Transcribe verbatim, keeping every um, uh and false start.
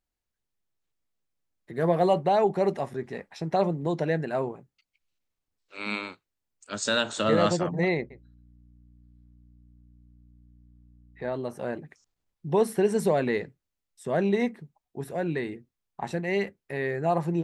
اجابه غلط بقى، وقاره افريقيا، عشان تعرف ان النقطه ليا من الاول. امم اسالك سؤال كده تلاتة اصعب بقى. اتنين. يلا سؤالك. بص لسه سؤالين، سؤال ليك وسؤال ليا، عشان ايه, إيه نعرف مين